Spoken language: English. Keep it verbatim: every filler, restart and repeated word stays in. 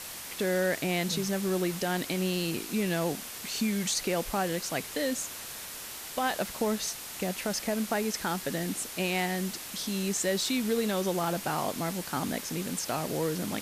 actor, and she's never really done any, you know, huge scale projects like this. But of course, you gotta trust Kevin Feige's confidence, and he says she really knows a lot about Marvel Comics and even Star Wars and like